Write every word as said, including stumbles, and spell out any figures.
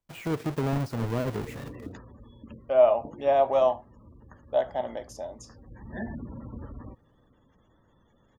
I'm sure if he belongs on a rider train. Oh, yeah, well, that kind of makes sense.